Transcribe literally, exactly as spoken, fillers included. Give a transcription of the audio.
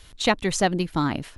Chapter seventy-five.